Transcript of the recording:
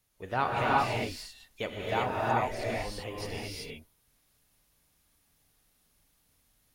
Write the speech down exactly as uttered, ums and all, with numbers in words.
Without haste, yet without haste on hasting.